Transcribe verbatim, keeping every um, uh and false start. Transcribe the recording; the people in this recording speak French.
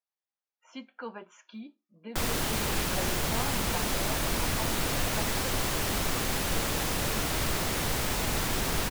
Sitkovetsky développé le traitement de la mer en